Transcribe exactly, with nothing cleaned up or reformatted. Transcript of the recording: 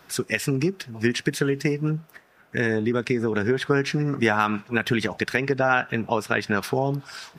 zu essen gibt, Wildspezialitäten, äh, Leberkäse oder Hirschröllchen. Wir haben natürlich auch Getränke da in ausreichender Form